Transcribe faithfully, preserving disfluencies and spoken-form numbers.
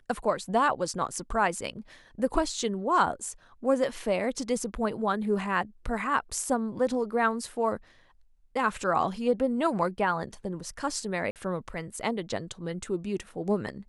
Of course, that was not surprising. The question was, was it fair to disappoint one who had, perhaps, some little grounds for... After all, he had been no more gallant than was customary from a prince and a gentleman to a beautiful woman.